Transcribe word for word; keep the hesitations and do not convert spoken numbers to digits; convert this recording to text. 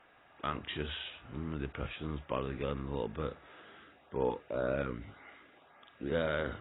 anxious, and my depression's bad again a little bit. But um, yeah,